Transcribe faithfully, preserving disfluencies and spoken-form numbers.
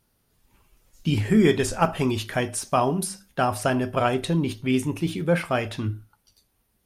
Die Höhe des Abhängigkeitsbaums darf seine Breite nicht wesentlich überschreiten.